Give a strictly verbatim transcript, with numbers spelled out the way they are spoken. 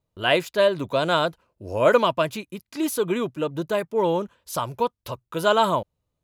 Lifestyle दुकानांत व्हड मापांची इतली सगळी उपलब्धताय पळोवन सामको थक्क जालां हांव.